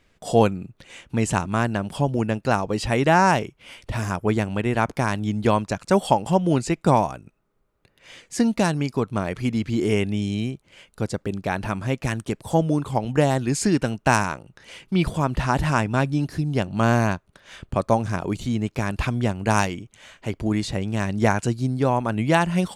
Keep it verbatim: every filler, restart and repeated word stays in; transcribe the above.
คนไม่สามารถนำข้อมูลดังกล่าวไปใช้ได้ถ้าหากว่ายังไม่ได้รับการยินยอมจากเจ้าของข้อมูลเสียก่อนซึ่งการมีกฎหมาย พี ดี พี เอ นี้ก็จะเป็นการทำให้การเก็บข้อมูลของแบรนด์หรือสื่อต่างๆมีความท้าทายมากยิ่งขึ้นอย่างมากเพราะต้องหาวิธีในการทำอย่างไรให้ผู้ที่ใช้งานอยากจะยินยอมอนุญาตให้